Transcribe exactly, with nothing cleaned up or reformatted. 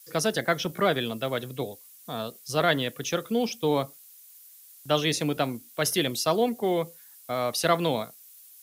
сказать, а как же правильно давать в долг? А, Заранее подчеркну, что даже если мы там постелим соломку, все равно